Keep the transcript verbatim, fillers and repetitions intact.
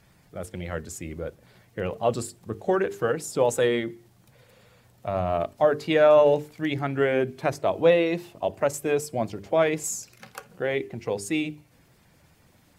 That's going to be hard to see, but here, I'll just record it first. So I'll say uh, R T L three hundred test.wave. I'll press this once or twice. Great, Control C.